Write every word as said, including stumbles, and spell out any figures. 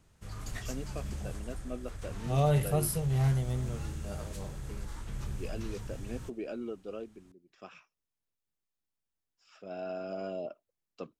عشان يدفع في التأمينات مبلغ تأمين اه يخصم يعني منه الأوراقين، بيقلل التأمينات وبيقلل الضرايب اللي بيدفعها. ف طب